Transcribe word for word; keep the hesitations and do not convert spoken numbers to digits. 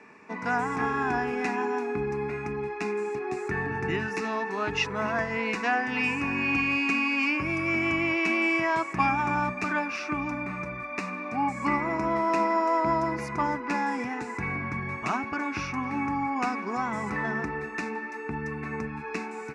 Безоблачной дали я попрошу у Господа, я попрошу о главном.